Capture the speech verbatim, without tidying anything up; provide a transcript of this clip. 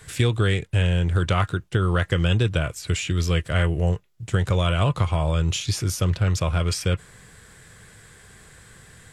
feel great. And her doctor recommended that. So she was like, I won't drink a lot of alcohol. And she says, sometimes I'll have a sip.